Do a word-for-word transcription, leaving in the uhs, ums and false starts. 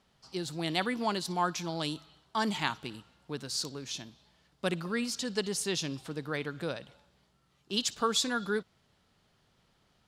is when everyone is marginally unhappy with a solution, but agrees to the decision for the greater good. Each person or group